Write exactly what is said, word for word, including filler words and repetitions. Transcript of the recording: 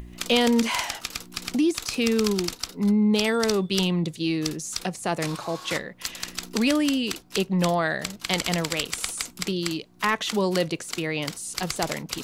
And these two narrow-beamed views of Southern culture really ignore and, and erase the actual lived experience of Southern people.